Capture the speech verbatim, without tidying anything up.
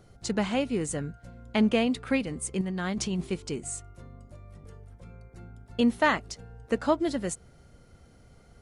to behaviorism and gained credence in the nineteen fifties. In fact, the cognitivist